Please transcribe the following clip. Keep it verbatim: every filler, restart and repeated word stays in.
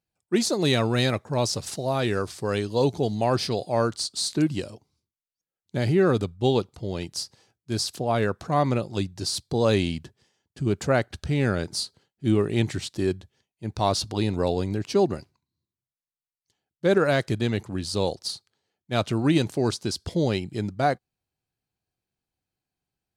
Recently, I ran across a flyer for a local martial arts studio. Now, here are the bullet points this flyer prominently displayed to attract parents who are interested in possibly enrolling their children. Better academic results. Now, to reinforce this point, in the back,